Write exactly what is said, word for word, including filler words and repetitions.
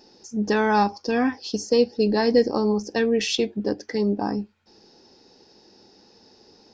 Thereafter, he safely guided almost every ship that came by.